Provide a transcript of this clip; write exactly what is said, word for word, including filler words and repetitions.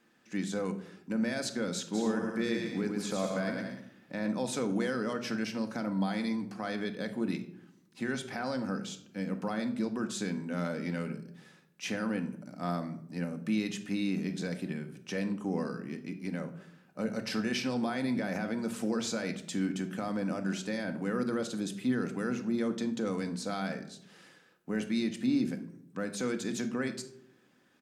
So Nemaska scored big with SoftBank, and also where are traditional kind of mining private equity? Here's Pallinghurst, you know, Brian Gilbertson, uh, you know, chairman, um, you know, B H P executive, Gencor, you, you know, a, a traditional mining guy having the foresight to to come and understand where are the rest of his peers? Where's Rio Tinto in size? Where's B H P even? Right. So it's it's a great.